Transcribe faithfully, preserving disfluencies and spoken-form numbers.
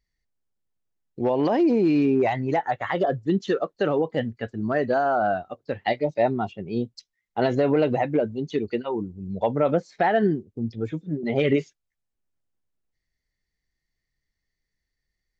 والله يعني لا، كحاجه ادفنتشر اكتر، هو كان كانت المايه ده اكتر حاجه، فاهم عشان ايه؟ انا زي ما بقول لك بحب الادفنتشر وكده والمغامره، بس فعلا كنت بشوف ان هي ريسك.